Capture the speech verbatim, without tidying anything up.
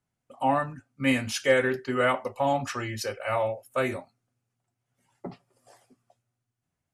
armed men scattered throughout the palm trees at Al-Fayoum.